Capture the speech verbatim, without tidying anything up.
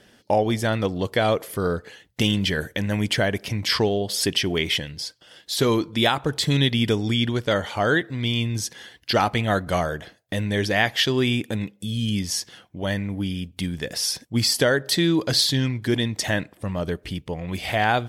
always on the lookout for danger, and then we try to control situations. So the opportunity to lead with our heart means dropping our guard. And there's actually an ease when we do this. We start to assume good intent from other people, and we have